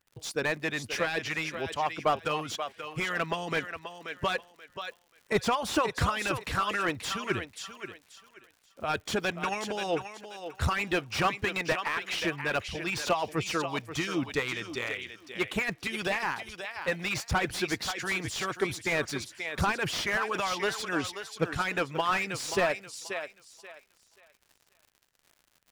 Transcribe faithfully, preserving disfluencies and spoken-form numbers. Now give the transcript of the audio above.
that ended in tragedy. We'll talk about those here in a moment. But it's also kind of counterintuitive uh, to the normal kind of jumping into action that a police officer would do day to day. You can't do that in these types of extreme circumstances. Kind of share with our listeners the kind of mindset